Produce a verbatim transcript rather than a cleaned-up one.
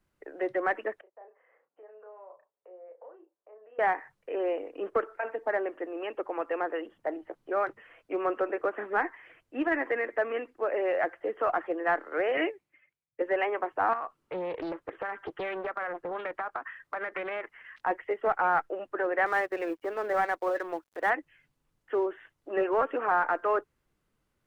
de temáticas que están siendo eh, hoy en día eh, importantes para el emprendimiento, como temas de digitalización y un montón de cosas más, y van a tener también eh, acceso a generar redes. Desde el año pasado, eh, las personas que queden ya para la segunda etapa van a tener acceso a un programa de televisión donde van a poder mostrar sus negocios a, a todo